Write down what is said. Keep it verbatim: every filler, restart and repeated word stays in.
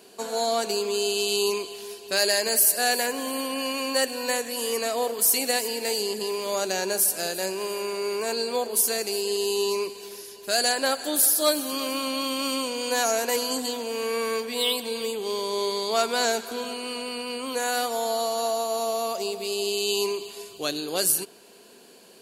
الظالمين فلنسألن الذين أرسل إليهم ولنسألن المرسلين فلنقصن عليهم بعلم وما كنا غائبين والوزن